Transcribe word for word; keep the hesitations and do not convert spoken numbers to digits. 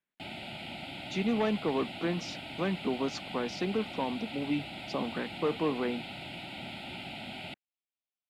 Genuine covered Prince Went Over Square single from the movie soundtrack Purple Rain.